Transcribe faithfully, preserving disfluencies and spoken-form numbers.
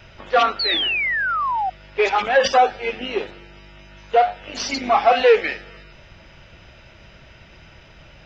जानते हैं कि हमेशा के लिए जब किसी मोहल्ले में